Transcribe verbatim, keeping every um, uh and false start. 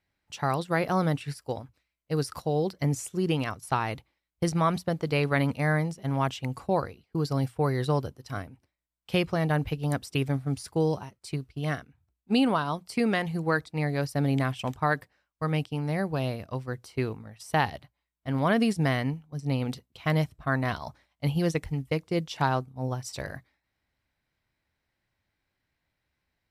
Charles Wright Elementary School. It was cold and sleeting outside. His mom spent the day running errands and watching Corey, who was only four years old at the time. Kay planned on picking up Stephen from school at two p.m. Meanwhile, two men who worked near Yosemite National Park were making their way over to Merced. And one of these men was named Kenneth Parnell, and he was a convicted child molester.